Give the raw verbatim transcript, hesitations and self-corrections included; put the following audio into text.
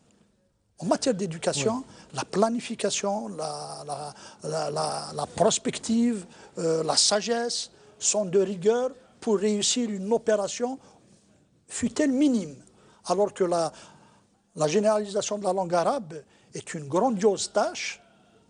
En matière d'éducation, oui. la planification, la, la, la, la, la prospective, euh, la sagesse sont de rigueur pour réussir une opération, fût-elle minime. Alors que la, la généralisation de la langue arabe est une grandiose tâche